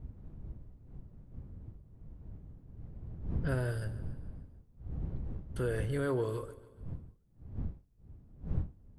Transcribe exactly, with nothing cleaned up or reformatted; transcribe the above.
嗯，对，因为我